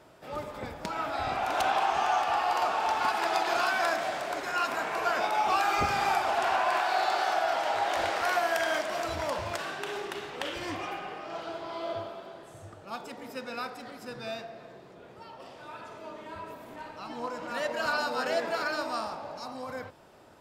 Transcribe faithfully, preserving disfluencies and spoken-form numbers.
Láďte pri sebe, láďte pri sebe. Tam hore, rebra hlava, rebra hlava. Tam hore.